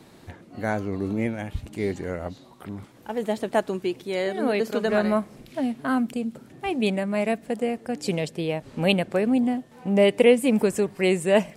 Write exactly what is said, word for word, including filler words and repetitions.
Gazul lumina și cheile la buclu. Aveți de așteptat un pic, e nu destul de mare. Am timp. Mai bine, mai repede, că cine știe. Mâine, poi mâine, ne trezim cu surprize.